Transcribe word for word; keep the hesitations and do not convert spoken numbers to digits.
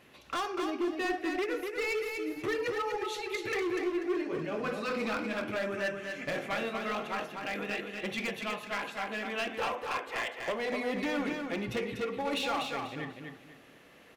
I'm gonna get that little stick, bring it home, and she can play with it. When no one's looking, I'm gonna play with it. And finally the girl tries to play with it, and she gets all scratched out, and be like, don't touch it! Or maybe you're a dude, and you take it to the boy shopping, and you're